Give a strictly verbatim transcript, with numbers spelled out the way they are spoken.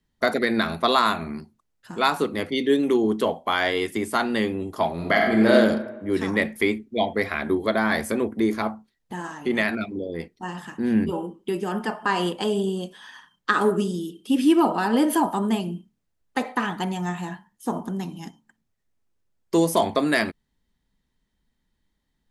ก็จะเป็นหนังฝรั่งล่าสุดค่ะเนี่ยพี่ดึ่งดูจบไปซีซั่นหนึ่งของแบ็คมิลเลอร์อยู่ใน ค่ะ Netflix ลองไปหาดูก็ได้สนุกดีครับได้พี่ค่ะแนะนำเลยได้ค่ะอืมเดี๋ยวเดี๋ยวย้อนกลับไปไอ อาร์ โอ วี ที่พี่บอกว่าเล่นสองตำแหน่งแตกต่างกันยังไงคะสองตำแหน่งเนี้ยตัวสองตำแหน่ง